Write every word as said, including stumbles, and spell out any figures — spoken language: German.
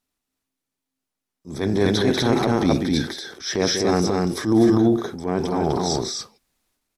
Wenn der Trecker abbiegt, schert sein Flug weit aus.